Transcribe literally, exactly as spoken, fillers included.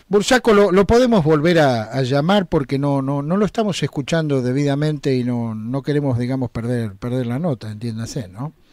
Bursaco, lo, lo podemos volver a, a llamar porque no, no, no lo estamos escuchando debidamente y no, no queremos, digamos, perder, perder la nota, entiéndase, ¿no?